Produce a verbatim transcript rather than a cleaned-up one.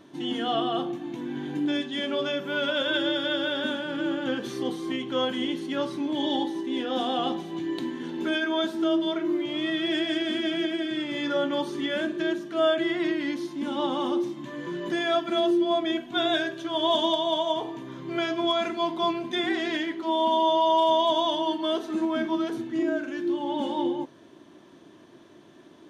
Te lleno de besos y caricias mustias, pero está dormida, no sientes caricias. Te abrazo a mi pecho, me duermo contigo, mas luego despierto